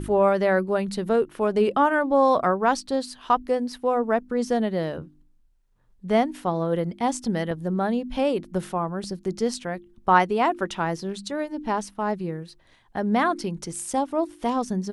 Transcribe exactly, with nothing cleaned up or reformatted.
for they're going to vote for the Honorable Erastus Hopkins for representative. Then followed an estimate of the money paid the farmers of the district by the advertisers during the past five years, amounting to several thousands of